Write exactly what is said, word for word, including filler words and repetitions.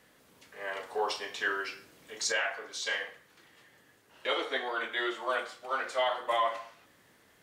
And of course the interior is exactly the same. The other thing we're going to do is we're going to, we're going to talk about